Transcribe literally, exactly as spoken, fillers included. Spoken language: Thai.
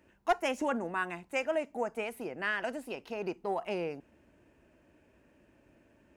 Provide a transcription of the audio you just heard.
ก็เจ๊ชวนหนูมาไงเจ๊ก็เลยกลัวเจ๊เสียหน้าแล้วจะเสียเครดิตตัวเอง